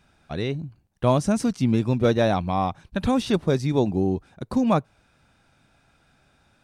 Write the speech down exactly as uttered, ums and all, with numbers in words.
ပါတယ်ဒေါ်ဆန်းစုကြည်မေကွန်းပြောကြရမှာနှစ်ထောင်ရှစ်ဖွဲ့စည်းပုံကိုအခုမှ